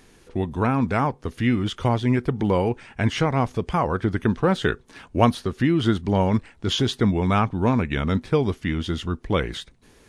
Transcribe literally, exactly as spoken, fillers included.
will ground out the fuse, causing it to blow and shut off the power to the compressor. Once the fuse is blown, the system will not run again until the fuse is replaced.